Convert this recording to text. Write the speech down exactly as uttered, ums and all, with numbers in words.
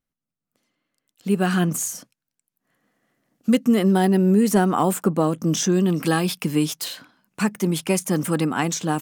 Lieber Hans, mitten in meinem mühsam aufgebauten, schönen Gleichgewicht packte mich gestern vor dem Einschlafen